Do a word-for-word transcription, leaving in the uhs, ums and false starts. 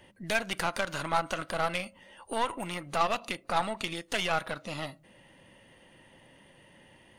डर दिखाकर धर्मांतरण कराने और उन्हें दावत के कामों के लिए तैयार करते हैं।